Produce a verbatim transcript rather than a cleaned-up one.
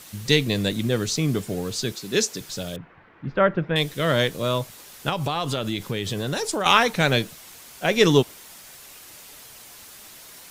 Dignan that you've never seen before, a sadistic side, you start to think, all right, well, now Bob's out of the equation. And that's where I kind of, I get a little